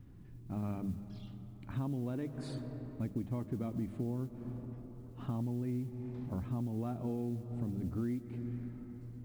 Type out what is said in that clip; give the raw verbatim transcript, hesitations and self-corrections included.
Um, homiletics, like we talked about before, homily or homileo from the Greek,